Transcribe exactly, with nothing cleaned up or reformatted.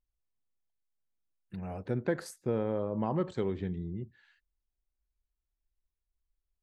Ten text máme přeložený.